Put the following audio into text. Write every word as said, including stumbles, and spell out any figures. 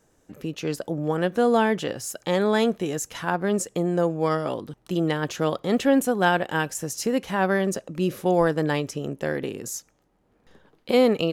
features one of the largest and lengthiest caverns in the world. The natural entrance allowed access to the caverns before the nineteen thirties. In